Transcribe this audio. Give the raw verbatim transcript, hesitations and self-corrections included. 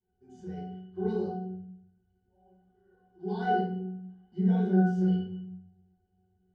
and say, gorilla, lion, you guys are insane.